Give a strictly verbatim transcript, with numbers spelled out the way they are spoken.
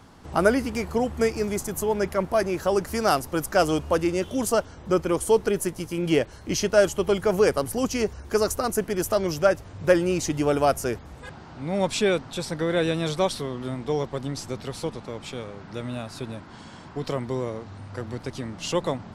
Аналитики крупной инвестиционной компании Halyk Finance предсказывают падение курса до трёхсот тридцати тенге и считают, что только в этом случае казахстанцы перестанут ждать дальнейшей девальвации. Ну, вообще, честно говоря, я не ожидал, что блин, доллар поднимется до трёхсот. Это вообще для меня сегодня утром было как бы таким шоком.